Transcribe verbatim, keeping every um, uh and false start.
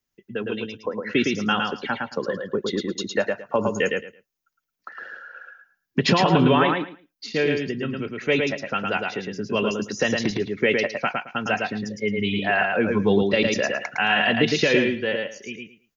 they're willing to put increasing amounts of capital in, which is, which is definitely positive. The chart on the right shows the number of Createch transactions as well as the percentage of Createch transactions in the uh, overall data. Uh, and this shows that it,